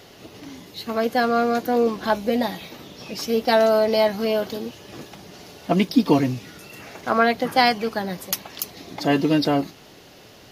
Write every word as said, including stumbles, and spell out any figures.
সবাই তো আমার মতো ভাববে না, সেই কারণে আর হয়ে ওঠেনি। আপনি কি করেন? আমার একটা চায়ের দোকান আছে। চায়ের দোকান চা